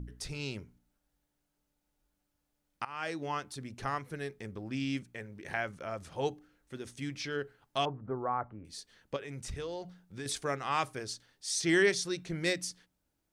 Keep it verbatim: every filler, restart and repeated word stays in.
team. I want to be confident and believe and have, have hope for the future of the Rockies. But until this front office seriously commits